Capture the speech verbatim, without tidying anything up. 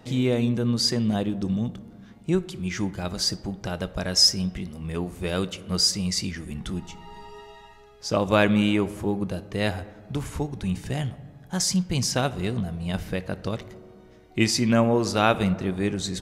que ainda no cenário do mundo, eu que me julgava sepultada para sempre no meu véu de inocência e juventude. Salvar-me-ia o fogo da terra do fogo do inferno, assim pensava eu na minha fé católica, e se não ousava entrever os